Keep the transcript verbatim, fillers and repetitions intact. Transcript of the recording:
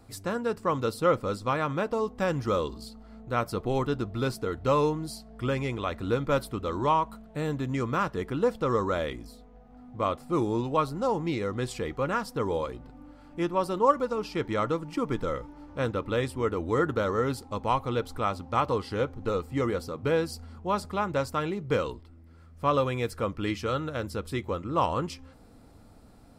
extended from the surface via metal tendrils that supported blister domes, clinging like limpets to the rock, and pneumatic lifter arrays. But Thule was no mere misshapen asteroid. It was an orbital shipyard of Jupiter, and a place where the Word-Bearer's Apocalypse-class battleship, the Furious Abyss, was clandestinely built. Following its completion and subsequent launch,